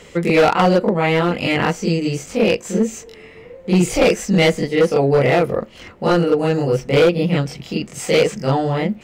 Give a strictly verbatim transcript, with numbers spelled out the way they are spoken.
reveal, I look around and I see these texts, these text messages or whatever. One of the women was begging him to keep the sex going.